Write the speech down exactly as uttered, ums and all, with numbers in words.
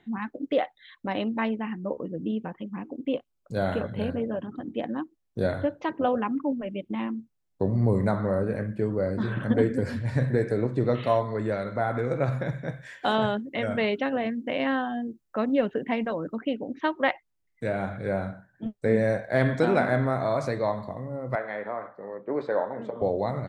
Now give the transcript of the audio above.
Thanh Hóa cũng tiện, mà em bay ra Hà Nội rồi đi vào Thanh Hóa cũng tiện, kiểu Dạ, thế. dạ, Bây giờ nó thuận tiện lắm. dạ. Rất chắc lâu lắm không về Việt Nam. Cũng mười năm rồi chứ em chưa về chứ. Em đi từ em đi từ lúc chưa có con, bây giờ là ba đứa rồi. Ờ, em Dạ, về chắc là em sẽ ờ, có nhiều sự thay đổi, có khi cũng sốc đấy. dạ, dạ. Ừ. Thì em tính là Ờ, em ở Sài Gòn khoảng vài ngày thôi. Còn chú ở Sài Gòn nó cũng xô ừ. bồ quá rồi.